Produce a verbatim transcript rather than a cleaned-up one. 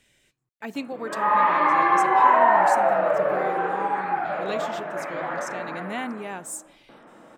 I think what we're talking about is a, is a pattern or something that's a very long a relationship that's very long-standing. And then, yes,